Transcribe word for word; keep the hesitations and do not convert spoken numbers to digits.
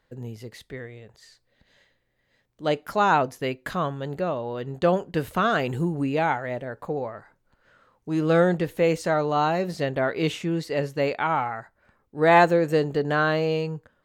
in these experiences. Like clouds, they come and go and don't define who we are at our core. We learn to face our lives and our issues as they are, rather than denying